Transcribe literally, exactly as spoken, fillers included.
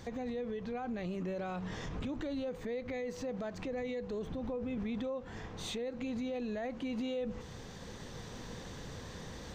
लेकिन ये विड्रा नहीं दे रहा क्योंकि ये फेक है। इससे बच के रहिए। दोस्तों को भी वीडियो शेयर कीजिए, लाइक कीजिए।